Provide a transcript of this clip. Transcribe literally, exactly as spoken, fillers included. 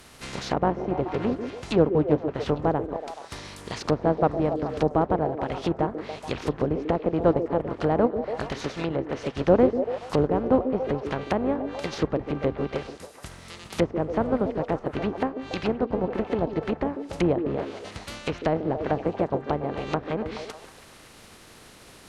Posaba así de feliz y orgulloso de su embarazo. Las cosas van viento en popa para la parejita y el futbolista ha querido dejarlo claro ante sus miles de seguidores, colgando esta instantánea en su perfil de Twitter. Descansando en nuestra casa de Ibiza y viendo cómo crece la tripita día a día. Esta es la frase que acompaña la imagen